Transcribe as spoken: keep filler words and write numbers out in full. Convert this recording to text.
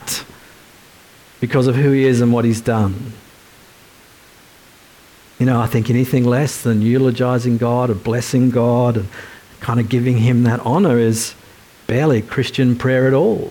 because of who he is and what he's done. You know, I think anything less than eulogizing God or blessing God and kind of giving him that honor is barely Christian prayer at all.